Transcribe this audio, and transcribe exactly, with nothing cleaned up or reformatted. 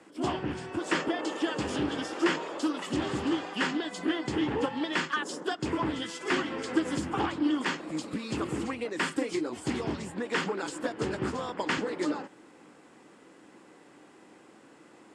These beats, I'm swinging and stinging them. See all these niggas when I step in the club, I'm bringing them.